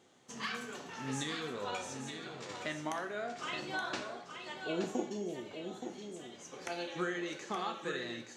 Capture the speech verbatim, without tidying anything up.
Noodles. Noodles. And Marta? I know. I know. Ooh. Ooh. Pretty confident.